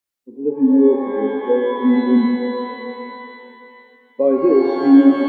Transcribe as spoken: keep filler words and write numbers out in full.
of living waters flowing from the window. By this you